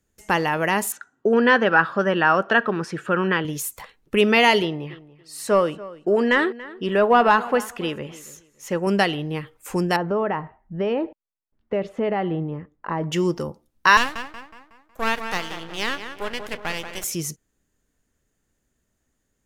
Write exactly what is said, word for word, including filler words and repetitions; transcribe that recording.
palabras una debajo de la otra como si fuera una lista. Primera línea, soy una, y luego abajo escribes. Segunda línea, fundadora de. Tercera línea, ayudo a. Cuarta línea, pon entre paréntesis